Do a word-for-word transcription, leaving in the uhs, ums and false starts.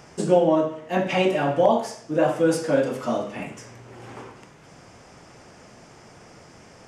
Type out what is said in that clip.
Let's go on and paint our box with our first coat of colored paint.